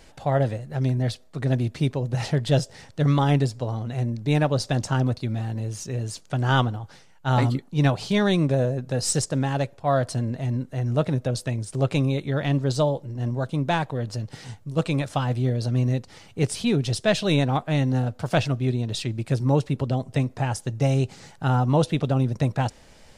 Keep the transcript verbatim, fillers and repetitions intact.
part of it. I mean, there's going to be people that are just, their mind is blown, and being able to spend time with you, man, is, is phenomenal. Um, Thank you. You know, hearing the, the systematic parts and, and, and looking at those things, looking at your end result and then working backwards and looking at five years. I mean, it, it's huge, especially in our, in the professional beauty industry, because most people don't think past the day. Uh, most people don't even think past